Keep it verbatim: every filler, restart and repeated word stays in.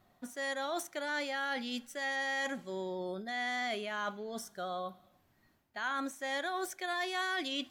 se rozkrajali czerwone jabłusko. Tam se rozkrajali